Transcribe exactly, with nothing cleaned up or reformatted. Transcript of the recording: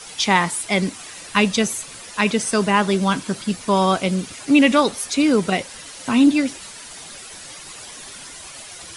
chess. And I just, I just so badly want for people, and I mean, adults too, but find your